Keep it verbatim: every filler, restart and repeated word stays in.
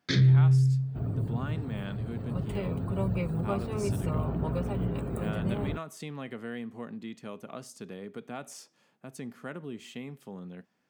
cast the blind man who had been healed 그런 게 뭐가 소용있어. 먹여 살리려고. And that may not seem like a very important detail to us today, but that's that's incredibly shameful in their